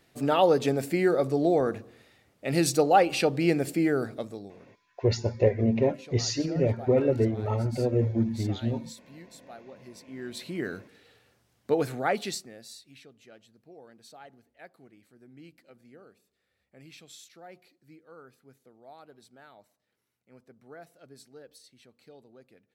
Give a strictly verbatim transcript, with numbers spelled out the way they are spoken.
knowledge and the fear of the Lord, and his delight shall be in the fear of the Lord. Questa tecnica è simile a quella dei mantra del buddismo, but with righteousness he shall judge the poor and decide with equity for the meek of the earth, and he shall strike the earth with the rod of his mouth, and with the breath of his lips he shall kill the wicked.